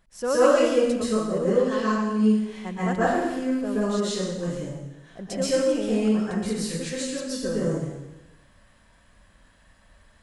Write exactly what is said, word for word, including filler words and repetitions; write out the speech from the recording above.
So, so the king took the little half leaf and but a few fellowship with him, until he came unto Sir Tristram's pavilion.